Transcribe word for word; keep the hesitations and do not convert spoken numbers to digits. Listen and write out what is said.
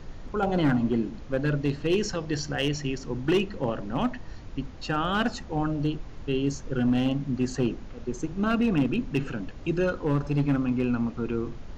അപ്പോൾ അങ്ങനെയാണെങ്കിൽ whether the face of the slice is oblique or not, the charge on the face remain the same, but the sigma b may be different. ഇത് ഓർത്തിരിക്കണമെങ്കിൽ നമുക്കൊരു